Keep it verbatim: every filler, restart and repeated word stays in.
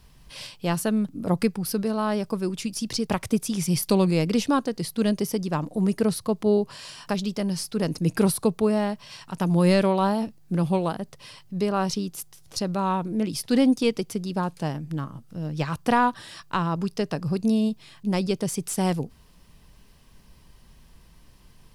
Já jsem roky působila jako vyučující při prakticích z histologie. Když máte ty studenty, se dívám u mikroskopu, každý ten student mikroskopuje a ta moje role mnoho let byla říct třeba, milí studenti, teď se díváte na játra a buďte tak hodní, najděte si cévu.